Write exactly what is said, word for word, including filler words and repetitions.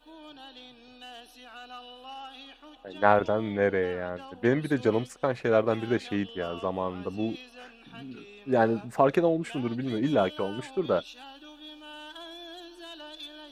Yani nereden nereye yani. Benim bir de canımı sıkan şeylerden biri de şeydi ya zamanında bu, yani fark eden olmuş mudur bilmiyorum, illaki olmuştur da